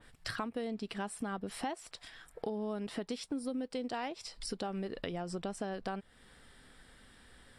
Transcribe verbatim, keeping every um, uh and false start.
trampeln die Grasnarbe fest und verdichten somit den Deich, so damit, ja, sodass er dann